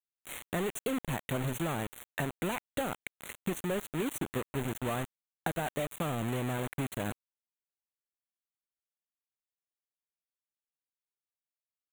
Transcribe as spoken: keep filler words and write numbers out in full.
and its impact on his life, and Black Duck, his most recent book with his wife, about their farm near Malakuta.